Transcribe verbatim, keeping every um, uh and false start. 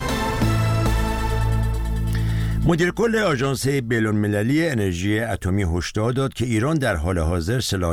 مدیر کل آژانس بین‌المللی انرژی اتمی هشدار داد که ایران در حال حاضر سلاح